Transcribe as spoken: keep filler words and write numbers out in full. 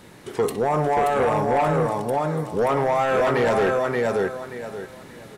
Put one wire on one, on one, one wire on the other, on the other.